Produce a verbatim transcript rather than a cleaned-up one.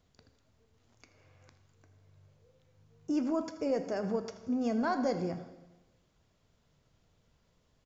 И вот это вот мне надо ли?